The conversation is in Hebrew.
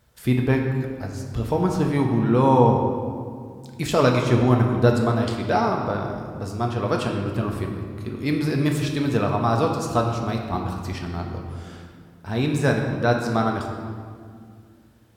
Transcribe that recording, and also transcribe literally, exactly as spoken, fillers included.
פידבק, אז פרפורמנס ריוויו הוא לא, אי אפשר להגיד שהוא הנקודת זמן היחידה בזמן של העובד שאני נותן לו פידבק. כאילו, אם מפשטים את זה לרמה הזאת, אז חד משמעית פעם בחצי שנה לא. האם זה הנקודת זמן הנכון?